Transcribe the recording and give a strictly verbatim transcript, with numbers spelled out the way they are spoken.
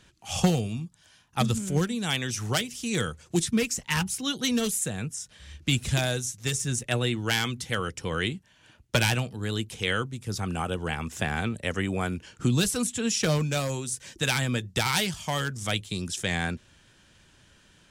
home of the mm-hmm. 49ers right here, which makes absolutely no sense because this is L A Ram territory. But I don't really care because I'm not a Ram fan. Everyone who listens to the show knows that I am a die-hard Vikings fan.